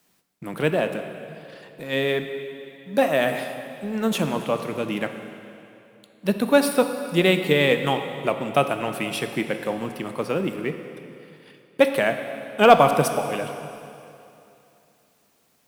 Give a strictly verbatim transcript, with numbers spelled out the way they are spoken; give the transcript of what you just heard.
Non credete? E, beh, non c'è molto altro da dire. Detto questo, direi che no, la puntata non finisce qui perché ho un'ultima cosa da dirvi, perché è la parte spoiler.